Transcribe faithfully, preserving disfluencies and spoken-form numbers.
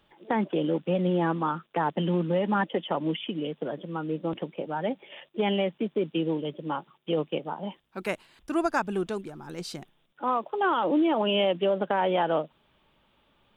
စန့်ကျင်လို့ဘယ်နေရာမှာဒါဘယ်လိုလွဲမှားချွတ်ချော်မှုရှိလဲဆိုတော့ကျွန်မမေးခွန်းထုတ်ခဲ့ပါတယ်ပြန်လဲစစ်စစ်ပြီးဖို့လည်းကျွန်မပြောခဲ့ပါတယ်ဟုတ်ကဲ့သူတို့ဘက်ကဘယ်လိုတုံ့ပြန်ပါလဲရှင်အော်ခုနဦးမြတ်ဝင်းရဲ့ပြောစကားအရတော့